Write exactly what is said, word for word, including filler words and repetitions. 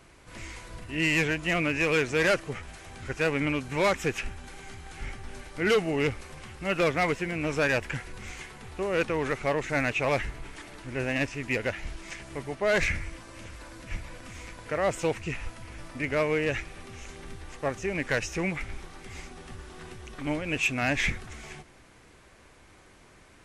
и ежедневно делаешь зарядку хотя бы минут двадцать, любую, но должна быть именно зарядка, то это уже хорошее начало для занятий бега. Покупаешь кроссовки беговые, спортивный костюм, ну и начинаешь